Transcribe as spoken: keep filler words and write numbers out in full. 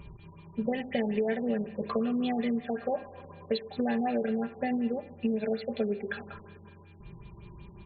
Beltzen diharduen ekonomiarentzako eskulana bermatzen du migrazio politikak.